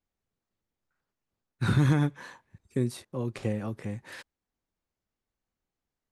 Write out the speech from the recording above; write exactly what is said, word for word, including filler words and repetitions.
可以去，OK OK。